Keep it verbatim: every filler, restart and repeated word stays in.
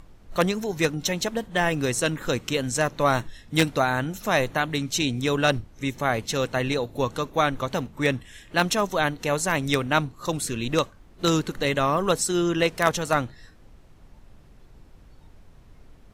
Có những vụ việc tranh chấp đất đai người dân khởi kiện ra tòa, nhưng tòa án phải tạm đình chỉ nhiều lần vì phải chờ tài liệu của cơ quan có thẩm quyền, làm cho vụ án kéo dài nhiều năm không xử lý được. Từ thực tế đó, luật sư Lê Cao cho rằng